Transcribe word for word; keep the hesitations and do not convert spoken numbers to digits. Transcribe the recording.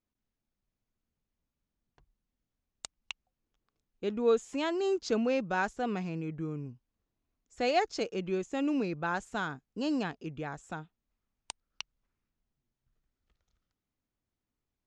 Aduosia ne nkyɛmu ebiasa ma hɛn aduonu. Sɛ yɛkyɛ aduosia no mu ebiasa a, yɛnya aduasa.